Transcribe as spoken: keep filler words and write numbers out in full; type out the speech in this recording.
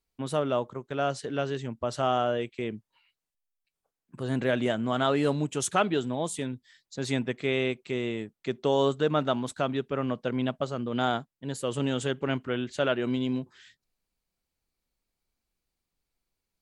hemos hablado, creo que la, la sesión pasada, de que pues en realidad no han habido muchos cambios, ¿no? Se, se siente que, que, que todos demandamos cambios, pero no termina pasando nada. En Estados Unidos, por ejemplo, el salario mínimo